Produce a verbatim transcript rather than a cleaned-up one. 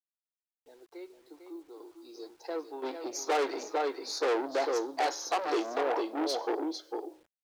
Navigating to Google is terribly exciting, so let's add something more useful.